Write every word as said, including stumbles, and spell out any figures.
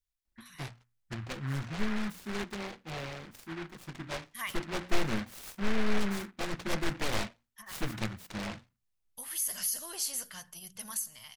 二次すると、すると職場、職場ってね、普通に比べると静かですか？オフィスがすごい静かって言ってますね。